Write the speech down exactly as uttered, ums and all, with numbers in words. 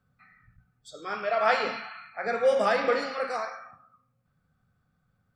सलमान मेरा भाई है, अगर वो भाई बड़ी उम्र का है